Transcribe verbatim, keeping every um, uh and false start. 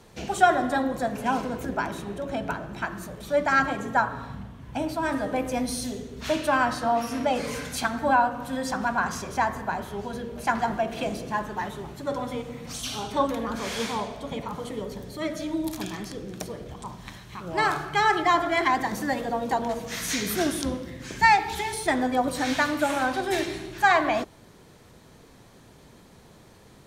不需要人证物证，只要有这个自白书就可以把人判罪。所以大家可以知道，哎，受害者被监视、被抓的时候是被强迫要就是想办法写下自白书，或是像这样被骗写下自白书，这个东西，呃，特务员拿走之后就可以跑后续流程，所以几乎很难是无罪的哈。好，那刚刚提到这边还展示了一个东西叫做起诉书，在军审的流程当中呢，就是在每